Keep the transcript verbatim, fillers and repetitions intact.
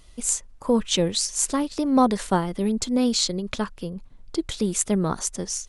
Courtiers slightly modify their intonation in clucking to please their masters.